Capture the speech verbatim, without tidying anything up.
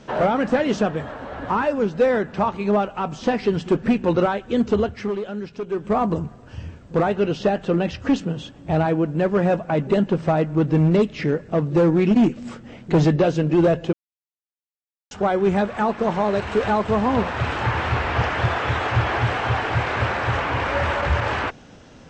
But I'm going to tell you something. I was there talking about obsessions to people that I intellectually understood their problem. But I could have sat till next Christmas, and I would never have identified with the nature of their relief, because it doesn't do that to me. That's why we have alcoholic to alcoholic.